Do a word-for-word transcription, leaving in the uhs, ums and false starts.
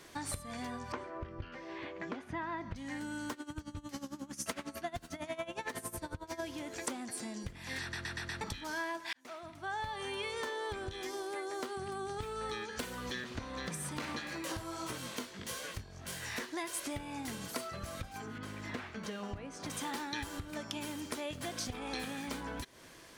myself. Yes, I do. Since the day I saw you dancing wild over you. Let's dance. Don't waste your time looking, take the chance.